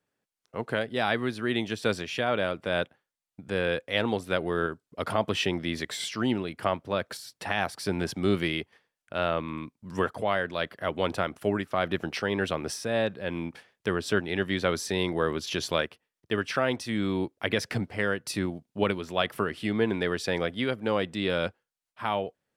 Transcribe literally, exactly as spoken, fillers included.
Okay. Yeah, I was reading just as a shout out that the animals that were accomplishing these extremely complex tasks in this movie um, required, like, at one time, forty-five different trainers on the set. And there were certain interviews I was seeing where it was just like, they were trying to, I guess, compare it to what it was like for a human. And they were saying, like, you have no idea how